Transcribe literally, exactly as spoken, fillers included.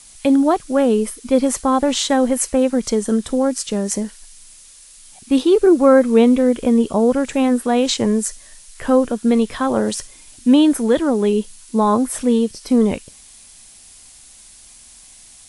In what ways did his father show his favoritism towards Joseph? The Hebrew word rendered in the older translations, coat of many colors, means literally long-sleeved tunic.